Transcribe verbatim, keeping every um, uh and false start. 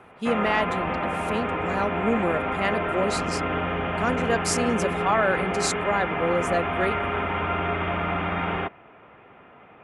He imagined a faint, loud rumor of panicked voices, conjured up scenes of horror indescribable as that great